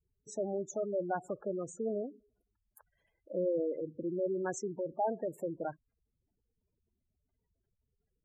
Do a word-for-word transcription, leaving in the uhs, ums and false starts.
Son muchos los lazos que nos unen. Eh, el primero y más importante, el centro.